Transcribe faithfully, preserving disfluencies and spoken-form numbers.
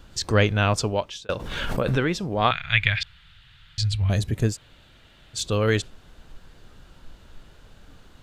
it's great now to watch still. But the reason why, I guess, reasons why is because the story is